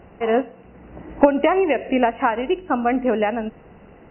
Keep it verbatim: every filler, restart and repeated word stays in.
कोणत्याही व्यक्तीला शारीरिक संबंध ठेवल्यानंतर